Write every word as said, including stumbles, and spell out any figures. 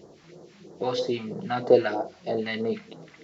Osim, Nutella, and Laneige